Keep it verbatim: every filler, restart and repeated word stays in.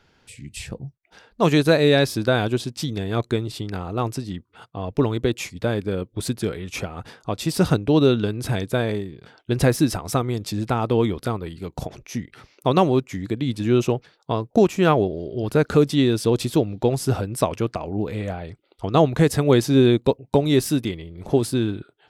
需求。那我觉得在 A I 时代啊，就是技能要更新啊，让自己啊、呃、不容易被取代的，不是只有 H R 啊，其实很多的人才在人才市场上面，其实大家都有这样的一个恐惧。哦，那我举一个例子，就是说，呃，过去啊，我我在科技业的时候，其实我们公司很早就导入 A I。哦，那我们可以称为是工工业 四点零 或是